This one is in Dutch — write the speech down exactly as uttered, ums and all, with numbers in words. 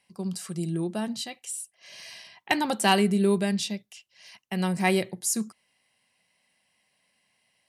Je komt voor die loopbaanchecks. En dan betaal je die loopbaancheck. En dan ga je op zoek